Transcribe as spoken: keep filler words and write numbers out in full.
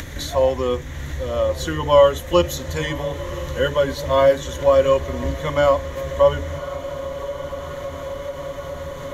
All the uh, cereal bars, flips the table, everybody's eyes just wide open. We come out probably